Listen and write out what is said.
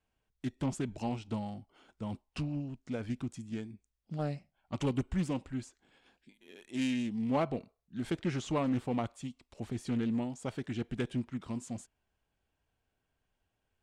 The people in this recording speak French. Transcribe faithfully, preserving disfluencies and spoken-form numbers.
étend ses branches dans, dans toute la vie quotidienne. Ouais. En tout cas, de plus en plus. Et moi, bon, le fait que je sois en informatique professionnellement, ça fait que j'ai peut-être une plus grande sensibilité.